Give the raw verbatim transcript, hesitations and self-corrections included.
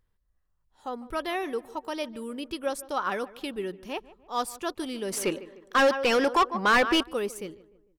সম্প্ৰদায়ৰ লোকসকলে দুৰ্নীতিগ্ৰস্ত আৰক্ষীৰ বিৰুদ্ধে অস্ত্ৰ তুলি লৈছিল আৰু তেওঁলোকক মাৰপিট কৰিছিল।